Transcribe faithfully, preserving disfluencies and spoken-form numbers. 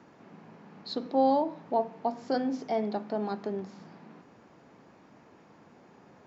Super Watsons and Doctor Martens